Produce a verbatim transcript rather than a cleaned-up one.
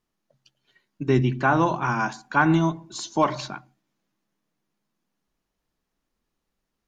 Dedicado a Ascanio Sforza.